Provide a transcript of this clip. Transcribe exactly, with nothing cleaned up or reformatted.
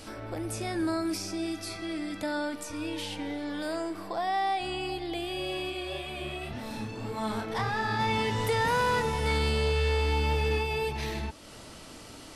魂牵梦系去到几世轮回里，我爱的